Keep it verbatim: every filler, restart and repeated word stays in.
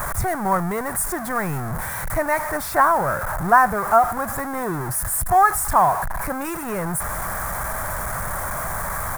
ten more minutes to dream. Connect the shower. Lather up with the news, sports talk, comedians,